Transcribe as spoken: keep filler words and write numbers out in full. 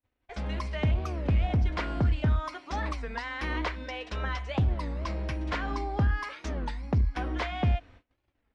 Get your booty on the floor tonight, make my day.